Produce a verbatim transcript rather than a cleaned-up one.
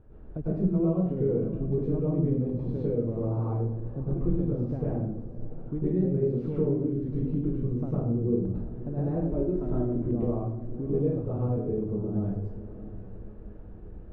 I took knowledge good, which had not been meant to serve our eye, and put it on a stand. We then made a straw roof to keep it from the sun and wind, and as by this time it grew dark, we left the hive there for the night.